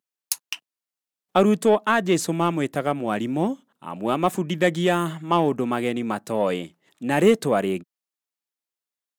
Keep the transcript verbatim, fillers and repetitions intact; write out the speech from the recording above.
Arutwo a Jesũ mamwĩtaga mwarimũ, amwe amabundithagia maũndũ mageni matoĩ. Na rĩtwa rĩngĩ